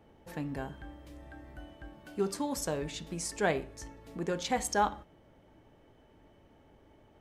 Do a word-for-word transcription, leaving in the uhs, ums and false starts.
finger. Your torso should be straight, with your chest up